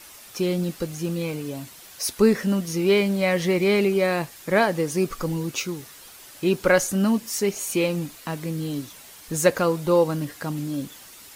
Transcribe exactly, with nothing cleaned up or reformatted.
Тени подземелья, вспыхнут звенья ожерелья, рады зыбкому лучу, и проснутся семь огней, заколдованных камней.